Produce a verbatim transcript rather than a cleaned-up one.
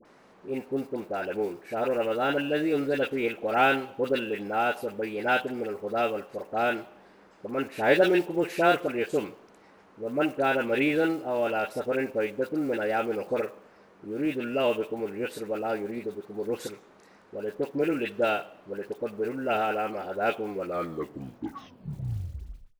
इन कुंतुम तालमून शहर रमज़ान अल्लज़ी उन्ज़िला फ़ीहिल कुरान हुदल लिन्नास व बय्यिनातिन मिनल हुदा वल फ़ुरक़ान फ़मन शहिदा मिनकुमुश शहर फ़लयसुम व मन कान मरीज़न अव अला सफ़रिन फ़इद्दतुन मिन अय्यामिन उख़र युरीदुल्लाहु बिकुमुल युस्र व ला युरीदु बिकुमुल उस्र व लितुकमिलुल इद्दा व लितुकब्बिरुल्लाह अला मा हदाकुम व लअल्लकुम तशकुरून।